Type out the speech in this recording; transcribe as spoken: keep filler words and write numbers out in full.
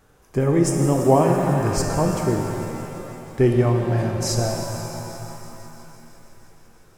"There is no wine in this country," the young man said.